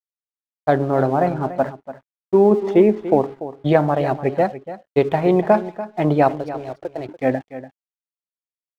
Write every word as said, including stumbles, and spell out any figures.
Third node हमारा यहाँ पर टू थ्री फोर, ये हमारे यहाँ पर क्या डेटा है इनका, एंड ये आपस में यहाँ पर कनेक्टेड है।